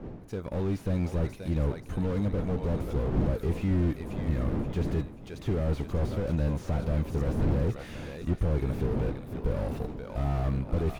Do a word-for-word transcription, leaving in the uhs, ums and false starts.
all these things like, you know, promoting a bit more blood flow, but if you, if you, you know, just did just two hours of CrossFit and then sat down for the rest of the day, you're probably going to feel a bit, a bit awful. Um, but if